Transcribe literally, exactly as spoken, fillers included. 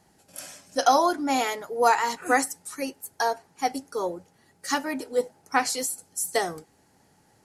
The old man wore a breastplate of heavy gold, covered with precious stones.